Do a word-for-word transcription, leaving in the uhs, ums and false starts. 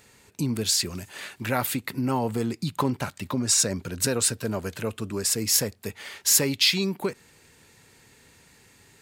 in versione graphic novel. I contatti come sempre zero sette nove tre otto due sei sette sei cinque.